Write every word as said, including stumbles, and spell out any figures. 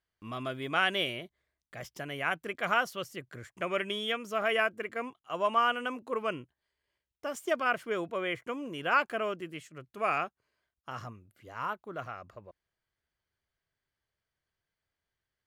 मम विमाने कश्चन यात्रिकः स्वस्य कृष्णवर्णीयं सहयात्रिकम् अवमाननं कुर्वन् तस्य पार्श्वे उपवेष्टुं निराकरोत् इति श्रुत्वा अहं व्याकुलः अभवम्।